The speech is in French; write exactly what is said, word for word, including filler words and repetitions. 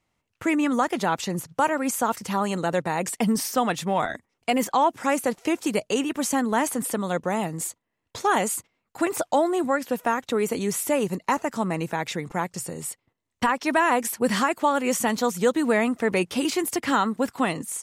premium luggage options, buttery soft Italian leather bags, and so much more. And is all priced at fifty to eighty percent less than similar brands. Plus, Quince only works with factories that use safe and ethical manufacturing practices. Pack your bags with high-quality essentials you'll be wearing for vacations to come with Quince.